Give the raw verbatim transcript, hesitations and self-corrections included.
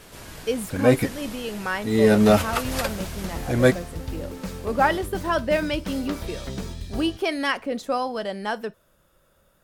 is to constantly being mindful and, uh, of how you are making that other make- person feel, regardless of how they're making you feel. We cannot control what another